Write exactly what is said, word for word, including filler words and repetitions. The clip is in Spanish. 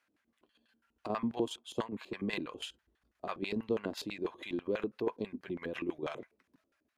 Ambos son gemelos, habiendo nacido Gilberto en primer lugar.